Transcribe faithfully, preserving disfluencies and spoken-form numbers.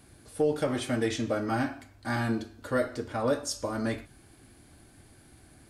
Full Coverage Foundation by MAC and Corrector Palettes by Make.